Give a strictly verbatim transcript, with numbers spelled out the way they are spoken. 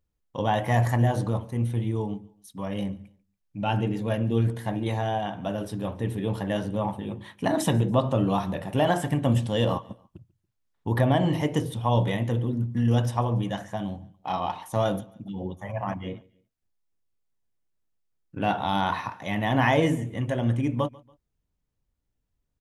وبعد كده تخليها سجارتين في اليوم اسبوعين. بعد الاسبوعين دول تخليها بدل سجارتين في اليوم خليها سجارة في اليوم، تلاقي نفسك بتبطل لوحدك، هتلاقي نفسك انت مش طايقها. وكمان حتة صحاب، يعني انت بتقول دلوقتي صحابك بيدخنوا او سواء او سيارة عادية. لا آه، ح- يعني انا عايز انت لما تيجي تبطل.